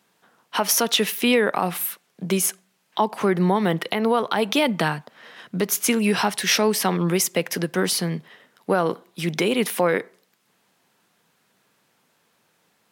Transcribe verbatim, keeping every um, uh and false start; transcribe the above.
have such a fear of this awkward moment. And well, I get that, but still you have to show some respect to the person, well, you dated for